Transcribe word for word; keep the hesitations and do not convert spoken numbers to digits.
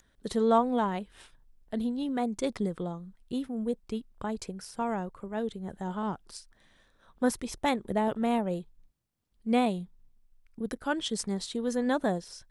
that a long life, and he knew men did live long, even with deep biting sorrow corroding at their hearts, must be spent without Mary, nay, with the consciousness she was another's,